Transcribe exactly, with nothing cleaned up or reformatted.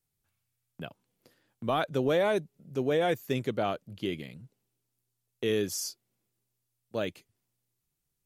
No. My the way I the way I think about gigging is like